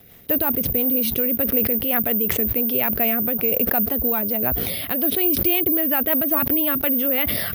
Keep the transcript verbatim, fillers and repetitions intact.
तो तो आप स्पेंट हिस्ट्री पर क्लिक करके यहाँ पर देख सकते हैं कि आपका यहाँ पर कब तक वो आ जाएगा। और दोस्तों इंस्टेंट मिल जाता है, बस आपने यहाँ पर जो है